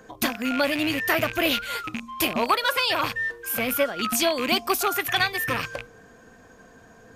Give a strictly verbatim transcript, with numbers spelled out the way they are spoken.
類まれに見る怠惰っぷりっておごりませんよ。先生は一応売れっ子小説家なんですから。